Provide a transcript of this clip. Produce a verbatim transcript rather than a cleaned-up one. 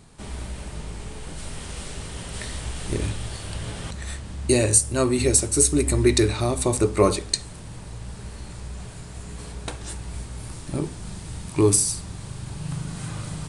Yeah. Yes, now we have successfully completed half of the project. Oh, close.